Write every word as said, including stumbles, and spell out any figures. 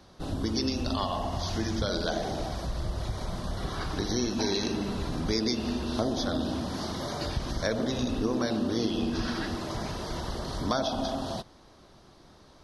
beginning of spiritual life. This is the Vedic function. Every human being must